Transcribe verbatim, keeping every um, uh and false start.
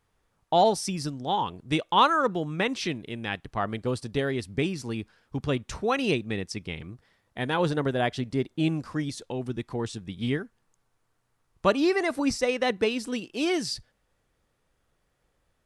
all season long. The honorable mention in that department goes to Darius Bazley, who played twenty-eight minutes a game, and that was a number that actually did increase over the course of the year. But even if we say that Bazley is